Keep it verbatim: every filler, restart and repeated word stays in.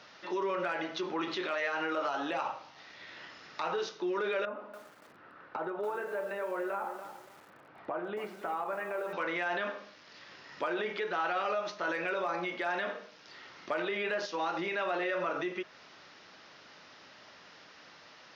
മണിക്കൂർ കൊണ്ട് അടിച്ചു പൊളിച്ച് കളയാനുള്ളതല്ല. അത് സ്കൂളുകളും അതുപോലെ തന്നെ ഉള്ള പള്ളി സ്ഥാപനങ്ങളും പണിയാനും പള്ളിക്ക് ധാരാളം സ്ഥലങ്ങൾ വാങ്ങിക്കാനും പള്ളിയുടെ സ്വാധീന വലയം വർദ്ധിപ്പിക്കാനും